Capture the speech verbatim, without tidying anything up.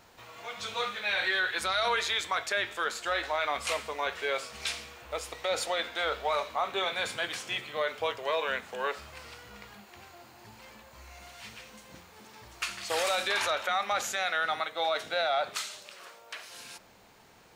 What you're looking at here is I always use my tape for a straight line on something like this. That's the best way to do it. While I'm doing this, maybe Steve can go ahead and plug the welder in for us. So what I did is I found my center, and I'm going to go like that.